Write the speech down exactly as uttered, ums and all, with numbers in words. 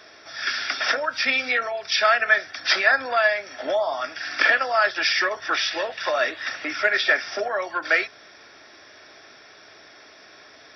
fourteen-year-old Chinaman Tianlang Guan penalized a stroke for slow play. He finished at four over mate.